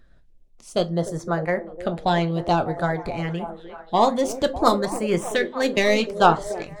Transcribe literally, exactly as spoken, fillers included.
said Missus Munger, complying without regard to Annie. "All this diplomacy is certainly very exhausting."